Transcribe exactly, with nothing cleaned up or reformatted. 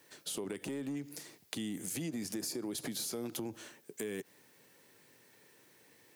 Sobre aquele que vires descer o Espírito Santo, é,